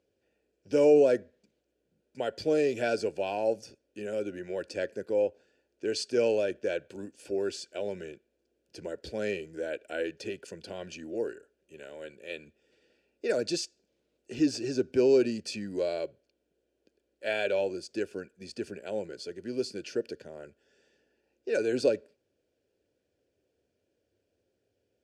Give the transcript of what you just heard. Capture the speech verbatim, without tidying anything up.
though, like, my playing has evolved, you know, to be more technical, there's still, like, that brute force element to my playing that I take from Tom G. Warrior, you know, and, and you know, just his his ability to uh, add all this different these different elements. Like, if you listen to Triptykon, you know, there's, like,